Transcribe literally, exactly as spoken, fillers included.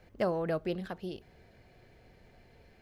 เดี๋ยวเดี๋ยวปริ้นค่ะพี่